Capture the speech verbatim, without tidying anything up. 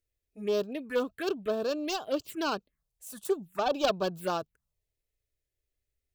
نیرنہٕ برٛونٛہہ کٔر بہرن مےٚ أچھ ناٹ۔ سُہ چھ واریاہ بدذات۔